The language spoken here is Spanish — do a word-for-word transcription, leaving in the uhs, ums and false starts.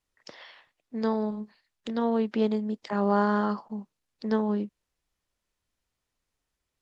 No, no voy bien en mi trabajo, no voy,